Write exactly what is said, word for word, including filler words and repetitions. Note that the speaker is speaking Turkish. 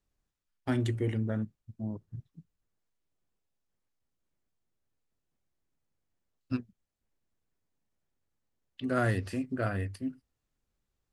Hangi bölümden? Hı, gayet iyi, gayet iyi.